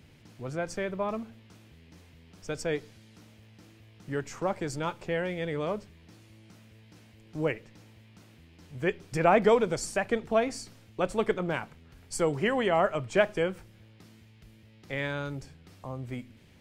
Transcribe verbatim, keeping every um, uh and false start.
What does that say at the bottom? Does that say, your truck is not carrying any loads? Wait, Th- did I go to the second place? Let's look at the map. So here we are, objective, and on the